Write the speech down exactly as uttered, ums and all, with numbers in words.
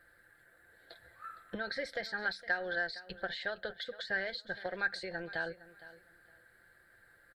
No existeixen les causes i per això tot succeeix de forma accidental.